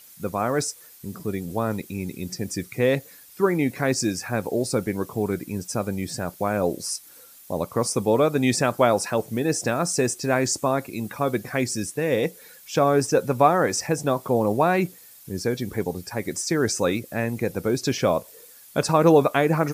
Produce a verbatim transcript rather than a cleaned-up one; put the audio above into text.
the virus, including one in intensive care. Three new cases have also been recorded in southern New South Wales. While across the border, the New South Wales Health Minister says today's spike in COVID cases there shows that the virus has not gone away and is urging people to take it seriously and get the booster shot. A total of eight hundred